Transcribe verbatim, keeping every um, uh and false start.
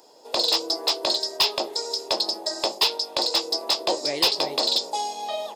Upgrade, upgrade.